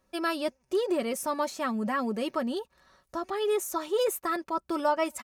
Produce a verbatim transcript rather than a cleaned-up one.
मा यति धेरै समस्या हुँदाहुँदै पनि तपाईँले सही स्थान पत्तो लगाइछाड्नुभयो!